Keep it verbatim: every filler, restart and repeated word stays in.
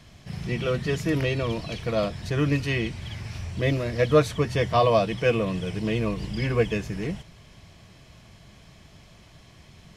దీంట్లో వచ్చేసి మెయిన్ ఇక్కడ చెరువు నుంచి మెయిన్ హెడ్ వర్క్స్కి వచ్చే కాలువ రిపేర్లో ఉంది. అది మెయిన్ వీడు పెట్టేసి ఇది